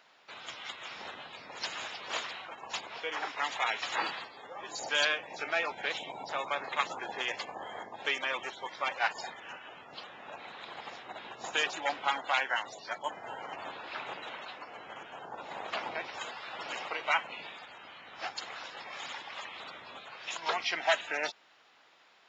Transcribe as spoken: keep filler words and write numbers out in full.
thirty-one pound five. It's, uh, it's a male fish, you can tell by the claspers here. Female just looks like that. thirty-one pound five ounces, that one. Okay, let's put it back. Launch them head first.